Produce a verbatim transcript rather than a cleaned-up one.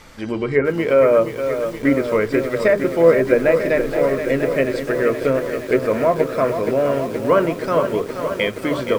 Well, here, let me uh, read this for you. It says, Fantastic Four is a nineteen ninety-four independent superhero film based on Marvel Comics' long-running comic book and features the